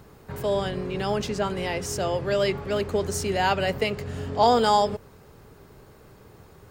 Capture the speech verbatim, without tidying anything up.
And, you know, when she's on the ice. So really, really cool to see that. But I think all in all,